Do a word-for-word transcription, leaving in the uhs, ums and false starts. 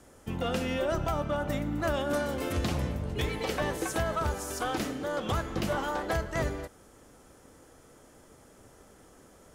කවිය බබදින්න පිනිවැස්ස වස්සන්න මත්දහන